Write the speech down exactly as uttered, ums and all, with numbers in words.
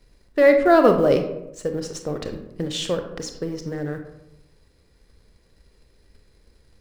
"Very probably," said Missus Thornton, in a short, displeased manner.